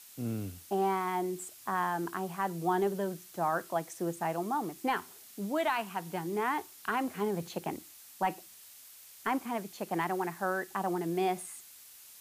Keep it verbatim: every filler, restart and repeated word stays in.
Mm. And um, I had one of those dark, like, suicidal moments. Now, would I have done that? I'm kind of a chicken. Like, I'm kind of a chicken. I don't want to hurt. I don't want to miss.